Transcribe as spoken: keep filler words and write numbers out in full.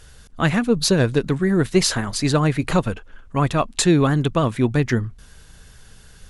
I have observed that the rear of this house is ivy covered, right up to and above your bedroom.